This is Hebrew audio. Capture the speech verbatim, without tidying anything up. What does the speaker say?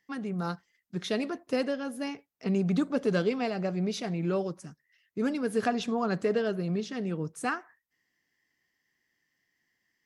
מדהימה, וכשאני בתדר הזה, אני בדיוק בתדרים האלה, אגב, עם מי שאני לא רוצה. ואם אני מצליחה לשמור על התדר הזה עם מי שאני רוצה,